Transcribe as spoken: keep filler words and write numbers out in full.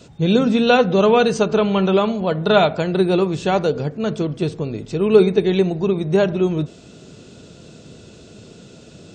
నెల్లూరు జిల్లా దొరవారి సత్రం మండలం వడ్ర కండ్రిగలో విషాద ఘటన చోటు చేసుకుంది. చెరువులో ఈతకెళ్లి ముగ్గురు విద్యార్థులు